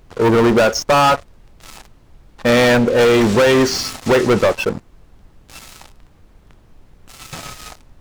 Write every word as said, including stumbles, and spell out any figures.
We're going to leave that stock, and a raise weight reduction.